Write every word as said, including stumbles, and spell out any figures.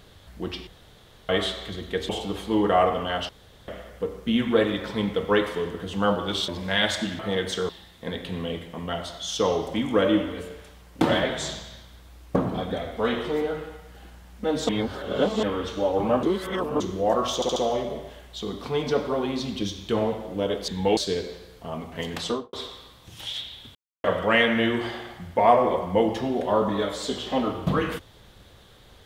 which is nice because it gets most of the fluid out of the master. But be ready to clean the brake fluid, because remember, this is nasty painted surface and it can make a mess. So be ready with rags. I've got brake cleaner, and then some cleaner as well. Remember, it's water soluble, so it cleans up real easy. Just don't let it sit on the painted surface. A brand new bottle of Motul R B F six hundred brake.